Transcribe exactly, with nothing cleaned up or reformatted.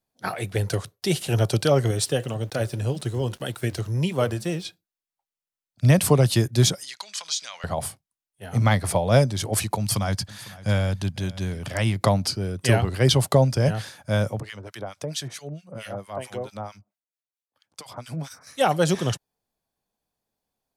Nou, ik ben toch tig keer in dat hotel geweest. Sterker nog een tijd in Hulte gewoond. Maar ik weet toch niet waar dit is? Net voordat je... Dus je komt van de snelweg af. Ja. In mijn geval. Hè? Dus of je komt vanuit uh, de, de, de rijenkant, uh, Tilburg ja. Racehofkant. Hè? Ja. Uh, op een gegeven moment heb je daar een tankstation. Uh, ja, waarvoor de naam toch gaan noemen. Ja, wij zoeken nog...